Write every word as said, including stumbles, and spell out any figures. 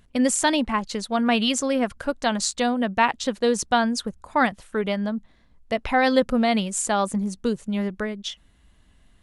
In the sunny patches, one might easily have cooked on a stone a batch of those buns with Corinth fruit in them that Paralipomenes sells in his booth near the bridge.